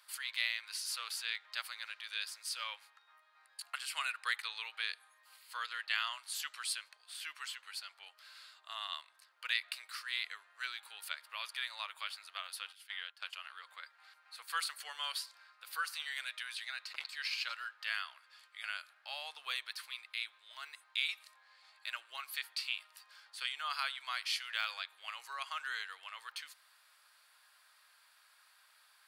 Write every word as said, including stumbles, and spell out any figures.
free game. This is so sick. Definitely going to do this. And so I just wanted to break it a little bit further down. Super simple. Super, super simple. Um, but it can create a really cool effect. But I was getting a lot of questions about it, so I just figured I'd touch on it real quick. So first and foremost, the first thing you're going to do is you're going to take your shutter down. You're going to all the way between a one eighth and a one fifteenth. So you know how you might shoot at like one over one hundred or one over two